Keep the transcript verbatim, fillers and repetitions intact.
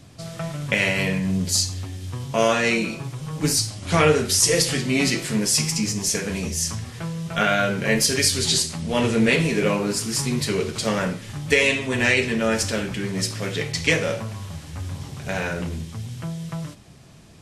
and I was kind of obsessed with music from the sixties and seventies, um, and so this was just one of the many that I was listening to at the time. Then when Aidan and I started doing this project together, um,